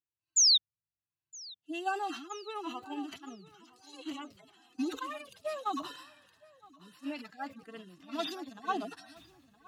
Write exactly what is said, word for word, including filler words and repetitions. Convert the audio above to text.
部屋の半分を運んできたのに、部屋って迎えに来てよ。娘が帰ってくれるのに楽しみじゃないの？